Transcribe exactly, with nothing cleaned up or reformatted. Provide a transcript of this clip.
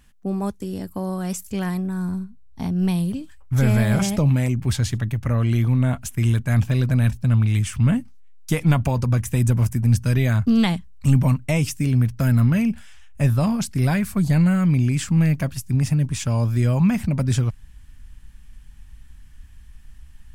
πούμε ότι εγώ έστειλα ένα ε, mail. Βεβαίως, και... το mail που σας είπα και προλίγου να στείλετε αν θέλετε να έρθετε να μιλήσουμε. Και να πω το backstage από αυτή την ιστορία. Ναι. Λοιπόν, έχει στείλει Μυρτώ ένα mail εδώ στη Λάιφο για να μιλήσουμε κάποια στιγμή σε ένα επεισόδιο. Μέχρι να απαντήσω εγώ.